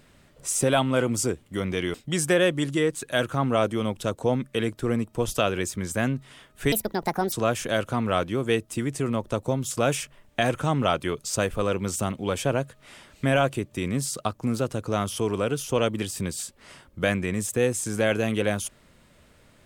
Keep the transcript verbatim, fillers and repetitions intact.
selamlarımızı gönderiyor. Bizlere bilgi et erkam radyo nokta com elektronik posta adresimizden, facebook nokta com slash erkam radyo ve twitter nokta com slash erkam radyo sayfalarımızdan ulaşarak merak ettiğiniz, aklınıza takılan soruları sorabilirsiniz. Bendeniz de sizlerden gelen